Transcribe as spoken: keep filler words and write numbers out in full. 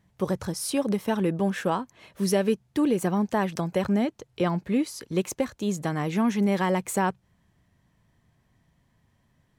Pour être sûr de faire le bon choix, vous avez tous les avantages d'Internet et en plus l'expertise d'un agent général A X A P.